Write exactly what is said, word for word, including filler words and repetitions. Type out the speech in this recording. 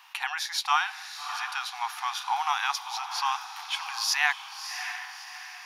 Camry Style, ihr seht, da ist nochmal First Owner, Erstbesitzer, schon eine sehr